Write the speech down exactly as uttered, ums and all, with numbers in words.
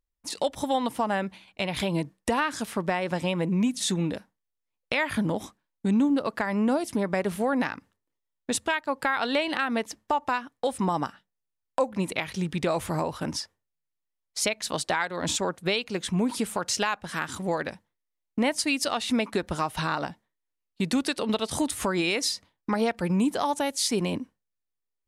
Het is opgewonden van hem en er gingen dagen voorbij waarin we niet zoenden. Erger nog, we noemden elkaar nooit meer bij de voornaam. We spraken elkaar alleen aan met papa of mama. Ook niet erg libido-verhogend. Seks was daardoor een soort wekelijks moedje voor het slapen gaan geworden. Net zoiets als je make-up eraf halen. Je doet het omdat het goed voor je is, maar je hebt er niet altijd zin in.